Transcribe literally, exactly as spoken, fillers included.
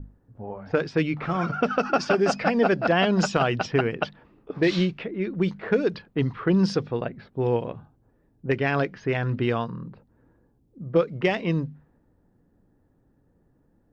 Boy. So, so you can't. So there's kind of a downside to it that you, you we could, in principle, explore the galaxy and beyond, but getting